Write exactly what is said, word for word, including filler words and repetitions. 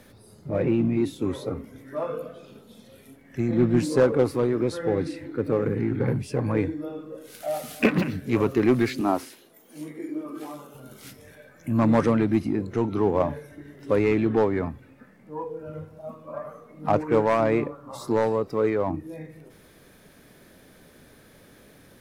Во имя Иисуса. Ты любишь церковь свою, Господь, которой являемся мы. Ибо Ты любишь нас. И мы можем любить друг друга Твоей любовью. Открывай Слово Твое.